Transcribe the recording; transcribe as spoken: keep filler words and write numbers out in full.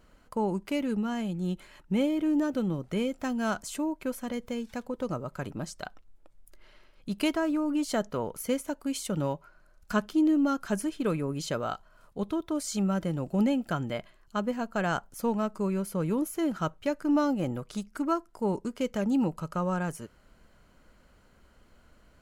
を受ける前にメールなどのデータが消去されていたことが分かりました。池田容疑者と制作秘書の柿沼和弘容疑者は、おととしまでのごねんかんで安倍派から総額およそよんせんはっぴゃくまんえんのキックバックを受けたにもかかわらず、